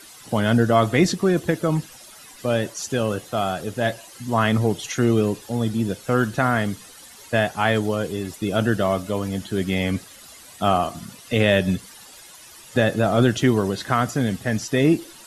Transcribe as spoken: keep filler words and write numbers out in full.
point underdog, basically a pick 'em. But still, if uh, if that line holds true, it'll only be the third time that Iowa is the underdog going into a game. Um, and that the other two were Wisconsin and Penn State.